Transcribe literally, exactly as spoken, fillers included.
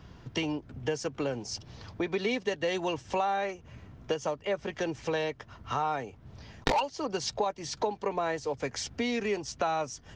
disciplines. We believe that they will fly the South African flag high. Also, the squad is comprised of experienced stars